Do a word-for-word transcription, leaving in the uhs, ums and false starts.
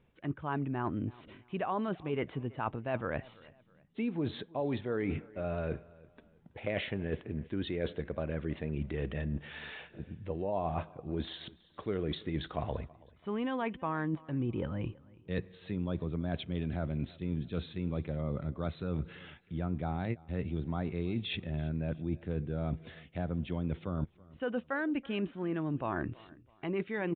and climbed mountains. He'd almost made it to the top of Everest. Steve was always very uh, passionate, enthusiastic about everything he did, and the law was clearly Steve's calling. Cellino liked Barnes immediately. It seemed like it was a match made in heaven. Steve just seemed like a, an aggressive young guy. He was my age, and that we could uh, have him join the firm. So the firm became Cellino and Barnes. And if you're